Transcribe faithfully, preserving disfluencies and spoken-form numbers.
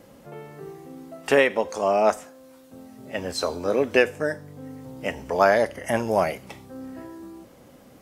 tablecloth, and it's a little different in black and white.